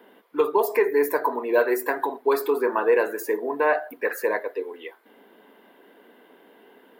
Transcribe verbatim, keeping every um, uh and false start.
Los bosques de esta comunidad están compuestos de maderas de segunda y tercera categoría.